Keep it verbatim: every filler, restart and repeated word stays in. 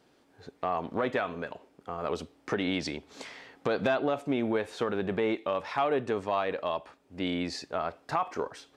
um, right down the middle. Uh, that was pretty easy. But that left me with sort of the debate of how to divide up these uh, top drawers.